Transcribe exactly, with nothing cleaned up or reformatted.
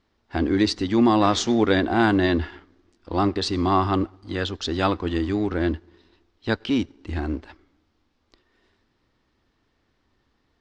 Hän ylisti Jumalaa suureen ääneen, lankesi maahan Jeesuksen jalkojen juureen ja kiitti häntä.